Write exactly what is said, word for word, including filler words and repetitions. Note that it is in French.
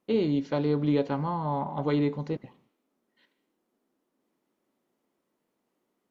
Et il fallait obligatoirement envoyer des containers.